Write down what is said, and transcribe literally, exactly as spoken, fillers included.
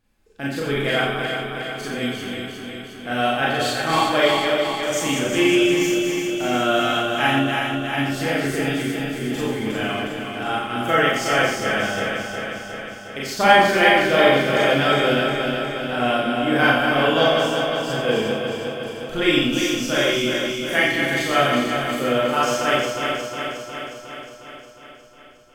until we get up to meet you. Uh, I just can't wait to see the bees uh, and, and, and see everything that you're talking about. Uh, I'm very excited about it. It's time to let you go because I know that um, you have a lot to do. Please say thank you for showing for us.